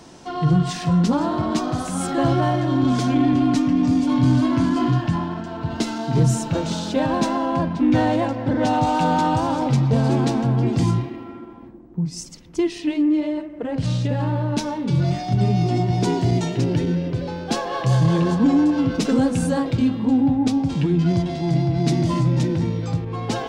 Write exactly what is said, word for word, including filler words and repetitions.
Душу ласковой жизнь, беспощадная правда, пусть в тишине прощает не лгут глаза и губы, не лгут.